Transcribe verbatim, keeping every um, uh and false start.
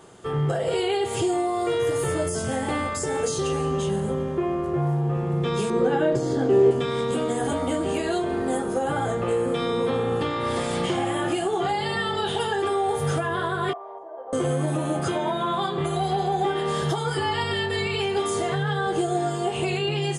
But if you walk the footsteps of a stranger, you learn something you never knew, you never knew. Have you ever heard the wolf cry? Look on moon, oh let me go tell you where he's